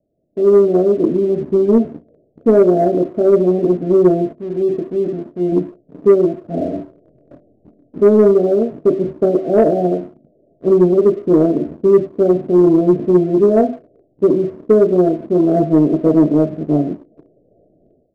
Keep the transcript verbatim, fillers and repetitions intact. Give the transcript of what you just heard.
Anyway, that you would hear prayer, the program is anyway to read the grievances during the prayer. They will know that despite all odds and the ridicule that seems forth from the mainstream media, that you still go to love him if it doesn't work for them.